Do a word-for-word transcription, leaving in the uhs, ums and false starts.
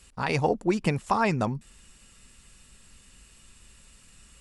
I hope we can find them.